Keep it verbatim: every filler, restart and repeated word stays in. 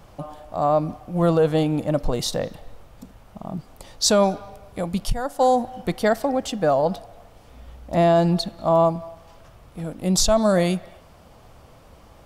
um, we're living in a police state. Um, so, you know, be careful, be careful what you build, and um, you know, in summary,